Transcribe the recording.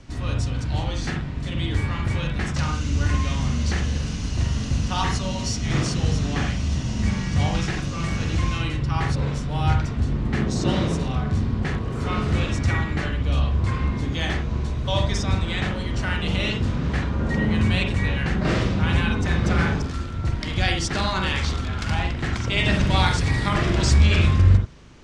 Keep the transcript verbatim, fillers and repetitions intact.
foot, so it's always going to be your front foot that's telling you where to go on this tool. Top soles and soles alike. It's always in the front foot, even though your top sole is locked, your sole is locked, your front foot is telling you where to go. So again, focus on the end of what you're trying to hit. You're going to make it there nine out of ten times. You got your stalling action now, right? Skate at the box at a comfortable speed.